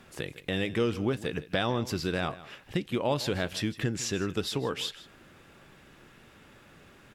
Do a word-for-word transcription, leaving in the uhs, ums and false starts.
I think, and it goes with it. It balances it out. I think you also have to consider the source.